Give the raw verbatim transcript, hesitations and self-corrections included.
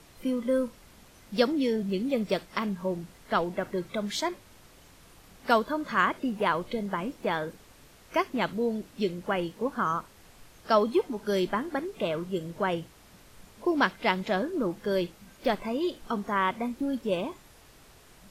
phiêu lưu, giống như những nhân vật anh hùng cậu đọc được trong sách. Cậu thông thả đi dạo trên bãi chợ, các nhà buôn dựng quầy của họ. Cậu giúp một người bán bánh kẹo dựng quầy. Khuôn mặt rạng rỡ nụ cười, cho thấy ông ta đang vui vẻ.